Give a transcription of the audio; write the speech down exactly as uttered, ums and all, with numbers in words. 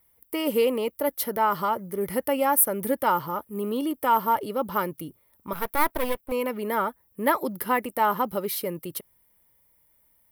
तेः नेत्रच्छदाः दृढतया सन्धृताः निमीलिताः इव भान्ति, महता प्रयत्नेन विना न उद्घाटिताः भविष्यन्ति च।